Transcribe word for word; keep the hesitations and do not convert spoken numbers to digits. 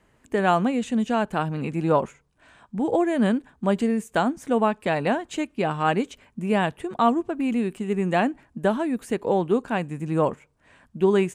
daralma yaşanacağı tahmin ediliyor. Bu oranın Macaristan, Slovakya ile Çekya hariç diğer tüm Avrupa Birliği ülkelerinden daha yüksek olduğu kaydediliyor. Dolayısıyla